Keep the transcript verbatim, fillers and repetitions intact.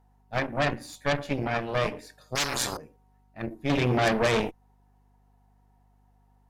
I went stretching my legs clumsily and feeling my way